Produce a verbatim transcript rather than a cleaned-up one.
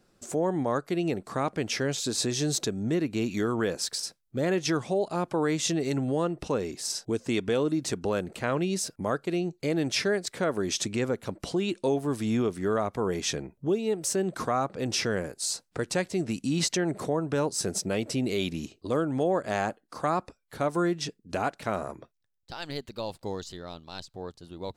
Inform marketing and crop insurance decisions to mitigate your risks. Manage your whole operation in one place with the ability to blend counties, marketing, and insurance coverage to give a complete overview of your operation. Williamson Crop Insurance, protecting the Eastern Corn Belt since nineteen eighty. Learn more at crop coverage dot com. Time to hit the golf course here on My Sports as we welcome